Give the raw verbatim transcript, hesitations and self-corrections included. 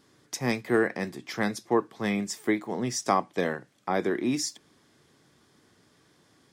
Tanker and transport planes frequently stop there, either east